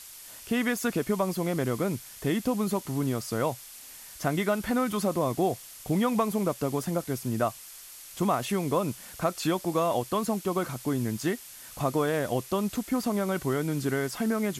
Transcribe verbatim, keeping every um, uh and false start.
케이비에스 개표 방송의 매력은 데이터 분석 부분이었어요. 장기간 패널 조사도 하고 공영방송답다고 생각됐습니다. 좀 아쉬운 건 각 지역구가 어떤 성격을 갖고 있는지, 과거에 어떤 투표 성향을 보였는지를 설명해 주